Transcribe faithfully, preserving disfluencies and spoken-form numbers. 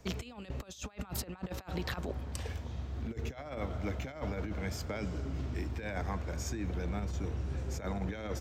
On n'a pas le choix éventuellement de faire les travaux. Le cœur, le cœur de la rue principale était à remplacer vraiment sur sa longueur.